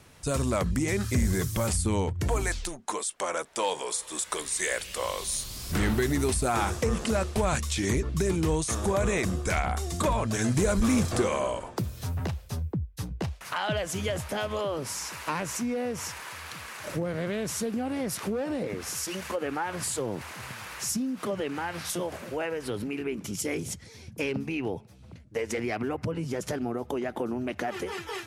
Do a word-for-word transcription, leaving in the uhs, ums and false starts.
Pasarla bien y de paso, boletucos para todos tus conciertos. Bienvenidos a El Tlacuache de los cuarenta con el Diablito. Ahora sí ya estamos. Así es. Jueves, señores, jueves. cinco de marzo. cinco de marzo, jueves dos mil veintiséis, en vivo. Desde Diablópolis ya está el Morocco ya con un mecate.